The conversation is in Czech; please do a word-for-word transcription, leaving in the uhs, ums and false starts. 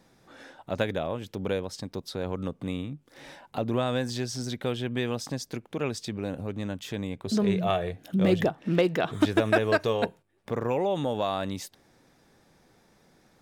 a tak dál, že to bude vlastně to, co je hodnotný. A druhá věc, že jsi říkal, že by vlastně strukturalisti byli hodně nadšený jako z no, A I. Mega, jo, že, mega. Že tam jde o to prolomování